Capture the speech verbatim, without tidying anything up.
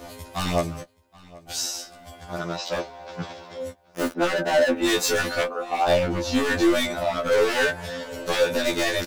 Um, oops, I messed up. Not a bad idea to recover high, which you were doing uh, earlier, but then again, if